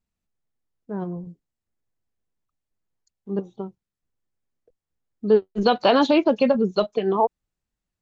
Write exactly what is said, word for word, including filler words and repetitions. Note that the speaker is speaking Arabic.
اه، بالظبط. بالظبط انا شايفه كده بالظبط ان هو